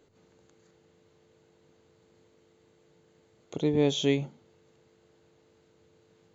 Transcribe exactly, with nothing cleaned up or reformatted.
привяжи